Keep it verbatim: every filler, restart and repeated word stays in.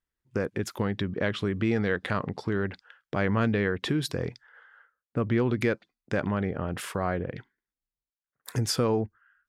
that it's going to actually be in their account and cleared by Monday or Tuesday, they'll be able to get that money on Friday. And so